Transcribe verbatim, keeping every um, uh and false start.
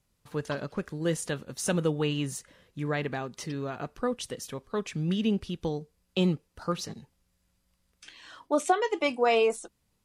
with a, a quick list of, of some of the ways you write about to uh, approach this, to approach meeting people in person. Well, some of the big ways